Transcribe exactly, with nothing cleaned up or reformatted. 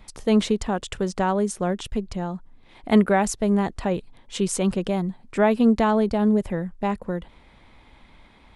The thing she touched was Dolly's large pigtail, and grasping that tight, she sank again, dragging Dolly down with her, backward.